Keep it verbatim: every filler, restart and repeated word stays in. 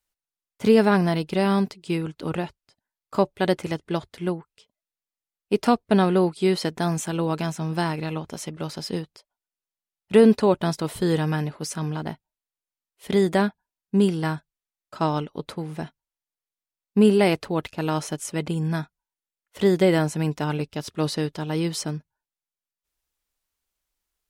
Tre vagnar i grönt, gult och rött, kopplade till ett blått lok. I toppen av lokljuset dansar lågan som vägrar låta sig blåsas ut. Runt tårtan står fyra människor samlade. Frida, Milla, Karl och Tove. Milla är tårtkalasets värdinna. Frida är den som inte har lyckats blåsa ut alla ljusen.